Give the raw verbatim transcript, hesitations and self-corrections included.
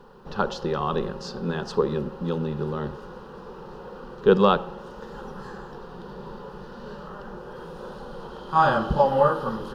touch the audience, and that's what you'll, you'll need to learn. Good luck. Hi, I'm Paul Moore from